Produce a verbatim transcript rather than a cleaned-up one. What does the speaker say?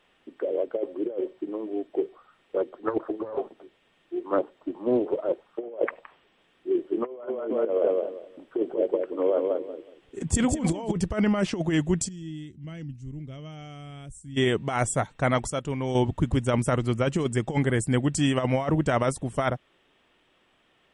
vakabvira rusununguko vatinofunga kuti we must move us forward. Tiri kunzwa kuti pane mashoko ekuti Mai Mujuru ngavasiye basa kana kusatono kwikwidza musarudzo dzacho dzeCongress nekuti vamwe vari kuti havasi kufara.